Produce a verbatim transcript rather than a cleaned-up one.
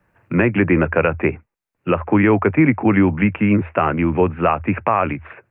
ne glede na karate. Lahko je v katerikoli obliki in stanju od zlatih palic,